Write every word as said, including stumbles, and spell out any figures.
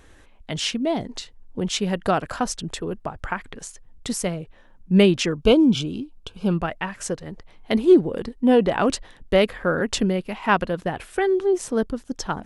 And she meant, when she had got accustomed to it by practice, to say Major Benjy to him by accident, and he would, no doubt, beg her to make a habit of that friendly slip of the tongue.